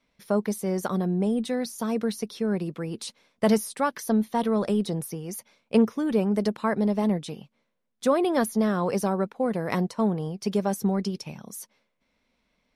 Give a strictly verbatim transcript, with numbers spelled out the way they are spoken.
focuses on a major cybersecurity breach that has struck some federal agencies, including the Department of Energy. Joining us now is our reporter, Antoni, to give us more details.